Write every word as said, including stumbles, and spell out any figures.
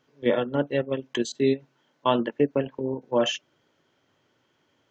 We are not able to see all the people who watched.